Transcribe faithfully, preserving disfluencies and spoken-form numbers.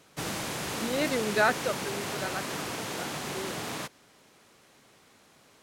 Ieri un gatto ha premuto dalla cassa.